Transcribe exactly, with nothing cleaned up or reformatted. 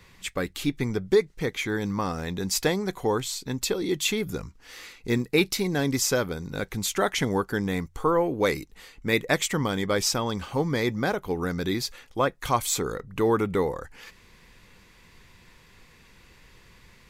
by keeping the big picture in mind and staying the course until you achieve them. In eighteen ninety-seven, a construction worker named Pearl Waite made extra money by selling homemade medical remedies like cough syrup door to door.